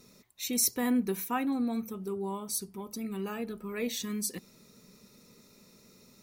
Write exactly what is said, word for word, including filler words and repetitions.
She spent the final months of the war supporting Allied operations